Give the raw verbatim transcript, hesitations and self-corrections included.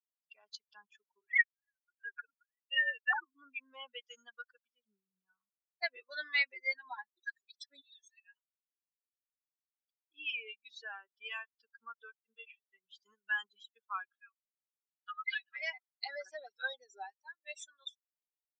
Gerçekten çok hoş. Takım. Eee, ben bunun bir M bedenine bakabilir miyim ya? Tabii bunun M bedeni var. Bu takım iki bin yüz lira. İyi, güzel. Diğer takıma dört bin beş yüz demiştiniz. Bence hiçbir farkı yok. Ama takım. Evet evet öyle zaten ve şunu